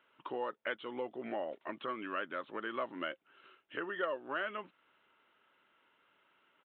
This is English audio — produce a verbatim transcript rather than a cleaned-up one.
court at your local mall. I'm telling you, right? That's where they love them at. Here we go. Random